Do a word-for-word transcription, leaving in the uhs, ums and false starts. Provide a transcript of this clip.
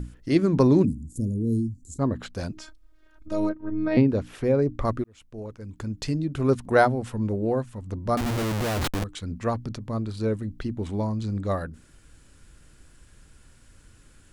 Even ballooning fell away to some extent, though it remained a fairly popular sport and continued to lift gravel from the wharf of the Bunbury Gasworks and drop it upon deserving people's lawns and gardens.